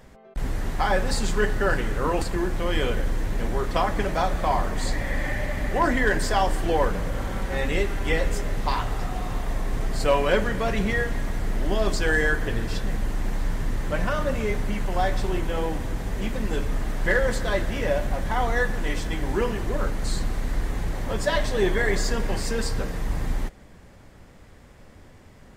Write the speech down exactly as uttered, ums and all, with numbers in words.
Hi, this is Rick Kearney at Earl Stewart Toyota, and we're talking about cars. We're here in South Florida, and it gets hot. So everybody here loves their air conditioning. But how many people actually know even the barest idea of how air conditioning really works? Well, it's actually a very simple system.